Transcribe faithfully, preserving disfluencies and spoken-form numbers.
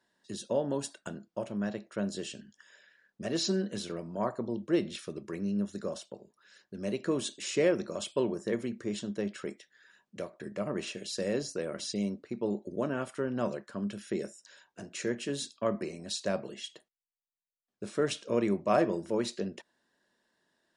is almost an automatic transition. Medicine is a remarkable bridge for the bringing of the gospel. The medicos share the gospel with every patient they treat. Doctor Derbyshire says they are seeing people one after another come to faith, and churches are being established. The first audio Bible voiced in